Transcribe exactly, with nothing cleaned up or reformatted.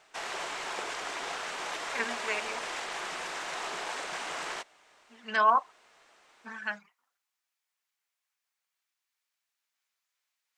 ¿Es en serio? No. Ajá.